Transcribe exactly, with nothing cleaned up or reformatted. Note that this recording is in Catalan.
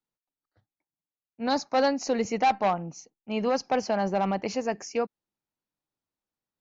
No es poden sol·licitar ponts, ni dues persones de la mateixa secció.